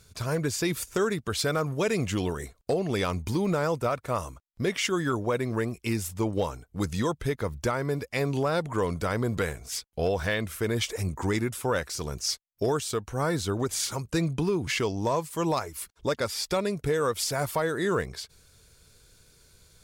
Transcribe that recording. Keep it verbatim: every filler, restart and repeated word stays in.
Time to save thirty percent on wedding jewelry, only on Blue Nile dot com. Make sure your wedding ring is the one with your pick of diamond and lab-grown diamond bands, all hand-finished and graded for excellence. Or surprise her with something blue she'll love for life, like a stunning pair of sapphire earrings.